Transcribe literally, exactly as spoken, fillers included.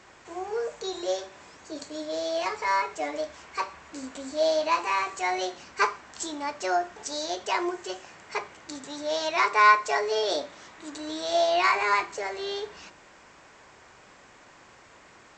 Kili, kili, jolly, hot, kili, jolly, hot, chino, chochi, chamuche, hot, kili, jolly, kili, jolly.